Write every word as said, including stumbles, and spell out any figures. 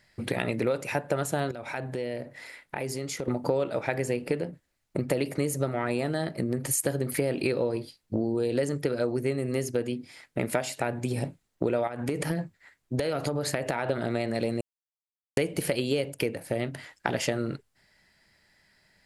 يعني دلوقتي حتى مثلا لو حد عايز ينشر مقال او حاجه زي كده، انت ليك نسبه معينه ان انت تستخدم فيها الاي اي، ولازم تبقى within النسبه دي، ما ينفعش تعديها. ولو عديتها ده يعتبر ساعتها عدم امانه، لان زي اتفاقيات كده، فاهم؟ علشان